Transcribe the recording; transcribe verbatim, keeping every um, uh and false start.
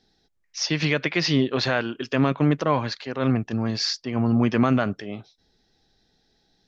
Sí, fíjate que sí, o sea, el, el tema con mi trabajo es que realmente no es, digamos, muy demandante